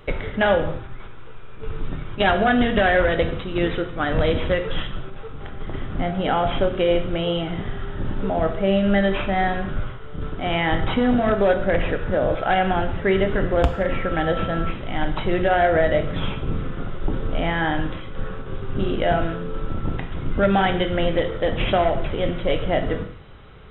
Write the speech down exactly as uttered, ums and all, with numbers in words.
No. Yeah, one new diuretic to use with my Lasix. And he also gave me more pain medicine and two more blood pressure pills. I am on three different blood pressure medicines and two diuretics. And he um, reminded me that, that salt intake had to